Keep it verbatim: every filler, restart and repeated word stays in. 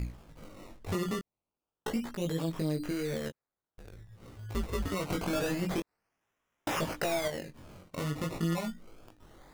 pour des gens qui ont été euh, en fait, on aurait vu que certains euh, en confinement